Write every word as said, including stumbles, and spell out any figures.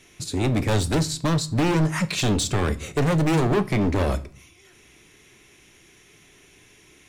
See, because this must be an action story. It had to be a working dog.